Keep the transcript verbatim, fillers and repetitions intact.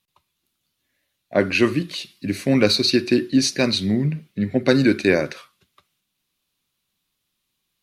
À Gjøvik, il fonde la société Íslandsmón, une compagnie de théâtre.